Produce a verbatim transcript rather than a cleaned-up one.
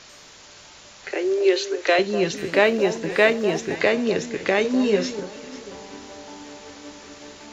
Конечно, конечно, конечно, конечно, конечно, конечно.